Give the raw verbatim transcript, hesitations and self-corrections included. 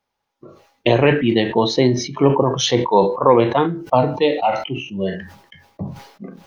Errepideko zein ziklo-kroseko probetan parte hartu zuen.